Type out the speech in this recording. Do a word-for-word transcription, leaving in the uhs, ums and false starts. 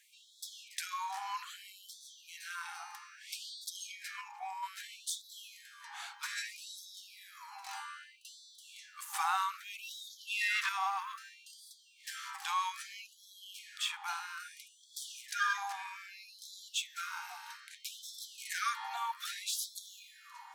Don't you back, you've no place to